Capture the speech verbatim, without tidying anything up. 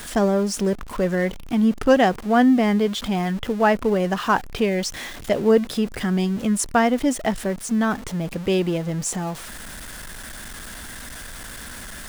fellow's lip quivered, and he put up one bandaged hand to wipe away the hot tears that would keep coming in spite of his efforts not to make a baby of himself.